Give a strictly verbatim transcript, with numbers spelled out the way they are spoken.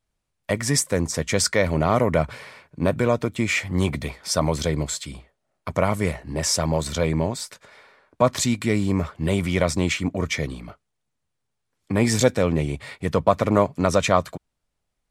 Existence českého národa nebyla totiž nikdy samozřejmostí. A právě nesamozřejmost patří k jejím nejvýraznějším určením. Nejzřetelněji je to patrno na začátku